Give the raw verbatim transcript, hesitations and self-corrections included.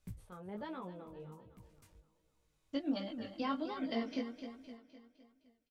İnsan neden anlamıyor? Değil mi? Ya bunun e,